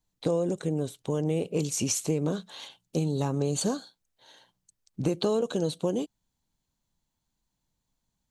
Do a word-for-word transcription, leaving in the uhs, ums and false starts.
todo lo que nos pone el sistema en la mesa, de todo lo que nos pone,